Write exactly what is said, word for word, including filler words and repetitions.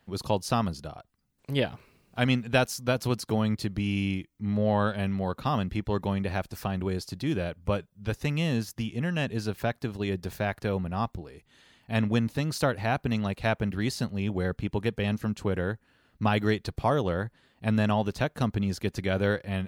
was called Samizdat. Yeah. I mean, that's that's what's going to be more and more common. People are going to have to find ways to do that. But the thing is, the internet is effectively a de facto monopoly. And when things start happening like happened recently, where people get banned from Twitter, migrate to Parler, and then all the tech companies get together and